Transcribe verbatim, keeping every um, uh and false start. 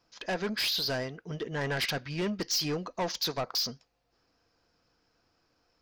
erwünscht zu sein und in einer stabilen Beziehung aufzuwachsen.